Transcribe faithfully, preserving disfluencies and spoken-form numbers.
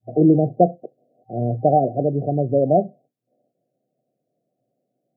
هقول لنفسك اشتغل على الحاجة دي خمس دقايق بس،